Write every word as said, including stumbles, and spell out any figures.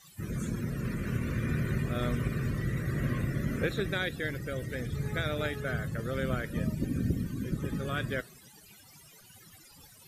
Um, this is nice here in the Philippines. It's kind of laid back. I really like it. It's, it's a lot different.